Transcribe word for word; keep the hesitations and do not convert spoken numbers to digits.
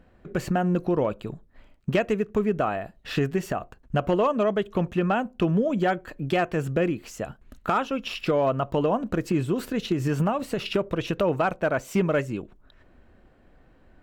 письменнику років. Гете відповідає – шістдесят. Наполеон робить комплімент тому, як Гете зберігся. Кажуть, що Наполеон при цій зустрічі зізнався, що прочитав Вертера сім разів.